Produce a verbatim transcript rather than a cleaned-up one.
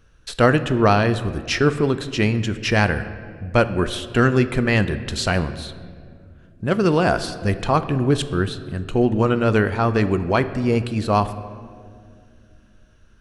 started to rise with a cheerful exchange of chatter, but were sternly commanded to silence. Nevertheless, they talked in whispers and told one another how they would wipe the Yankees off